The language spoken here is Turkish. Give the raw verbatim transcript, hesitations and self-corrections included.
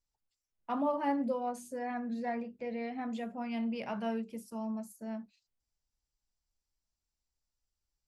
Ama o hem doğası hem güzellikleri hem Japonya'nın bir ada ülkesi olması.